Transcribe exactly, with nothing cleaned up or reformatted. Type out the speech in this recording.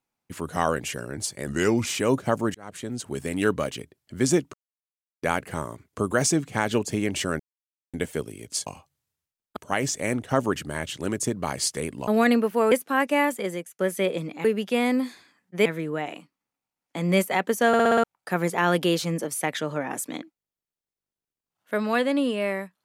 for car insurance, and they'll show coverage options within your budget. Visit Progressive dot com. Progressive Casualty Insurance and Affiliates. Price and coverage match limited by state law. A warning before this podcast is explicit in every begin, every way. And this episode covers allegations of sexual harassment. For more than a year,